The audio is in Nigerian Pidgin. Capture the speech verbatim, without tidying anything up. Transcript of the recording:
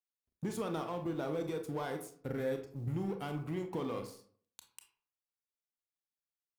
This one na umbrella wey get white, red, blue and green colors.